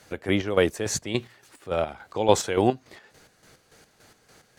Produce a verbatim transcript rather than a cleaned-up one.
krížovej cesty v Koloseu,